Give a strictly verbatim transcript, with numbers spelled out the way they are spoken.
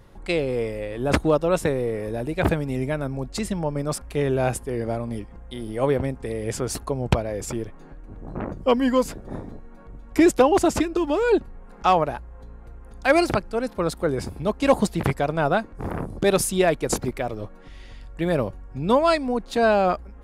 que las jugadoras de la liga femenil ganan muchísimo menos que las de varonil. Y obviamente eso es como para decir: amigos, ¿qué estamos haciendo mal? Ahora, hay varios factores por los cuales no quiero justificar nada, pero sí hay que explicarlo. Primero, no hay mucha...